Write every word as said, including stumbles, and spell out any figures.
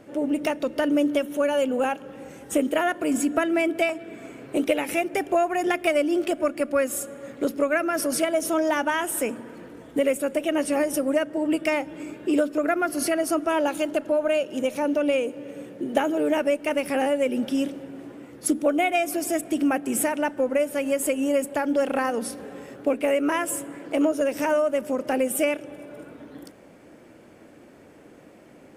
Pública totalmente fuera de lugar, centrada principalmente en que la gente pobre es la que delinque porque pues los programas sociales son la base de la Estrategia Nacional de Seguridad Pública y los programas sociales son para la gente pobre y dejándole, dándole una beca dejará de delinquir. Suponer eso es estigmatizar la pobreza y es seguir estando errados, porque además hemos dejado de fortalecer